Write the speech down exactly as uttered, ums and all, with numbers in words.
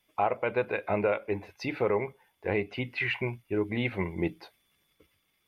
arbeitete an der Entzifferung der hethitischen Hieroglyphen mit.